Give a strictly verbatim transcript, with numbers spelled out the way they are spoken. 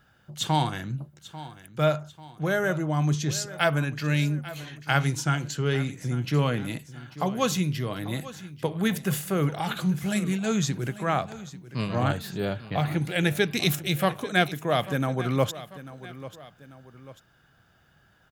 time, but where everyone was just having a drink, having something to eat and enjoying it, I was enjoying it, but with the food, I completely lose it with the grub, mm, right? Nice. Yeah, yeah. I can, and if, it, if if I couldn't have the grub, then I would have lost.